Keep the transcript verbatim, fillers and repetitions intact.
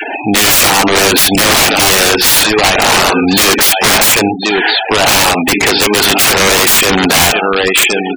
new genres, new ideas, um, new expression, new expression, um, because it was a generation that generation